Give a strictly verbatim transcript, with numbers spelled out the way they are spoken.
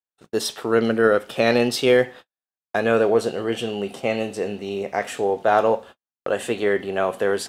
this perimeter of cannons here. I know there wasn't originally cannons in the actual battle, but I figured, you know, if there was